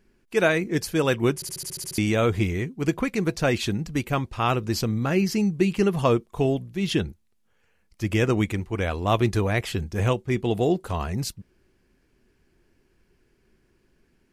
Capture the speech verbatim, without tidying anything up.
G'day, it's Phil Edwards, C E O here, with a quick invitation to become part of this amazing beacon of hope called Vision. Together we can put our love into action to help people of all kinds